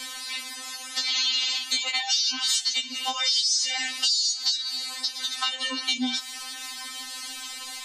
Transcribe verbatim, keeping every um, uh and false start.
in euch selbst, allen in